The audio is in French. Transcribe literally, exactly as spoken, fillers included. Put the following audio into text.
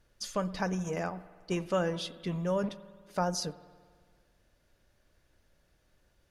frontalière des Vosges du Nord-Valserand.